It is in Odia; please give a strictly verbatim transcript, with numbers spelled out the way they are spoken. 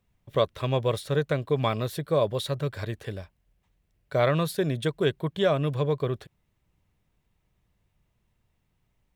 ପ୍ରଥମ ବର୍ଷରେ ତାଙ୍କୁ ମାନସିକ ଅବସାଦ ଘାରିଥିଲା, କାରଣ ସେ ନିଜକୁ ଏକୁଟିଆ ଅନୁଭବ କରୁଥି